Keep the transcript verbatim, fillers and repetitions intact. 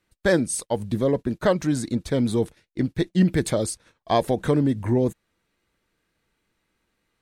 expense of developing countries in terms of imp- impetus uh, for economic growth.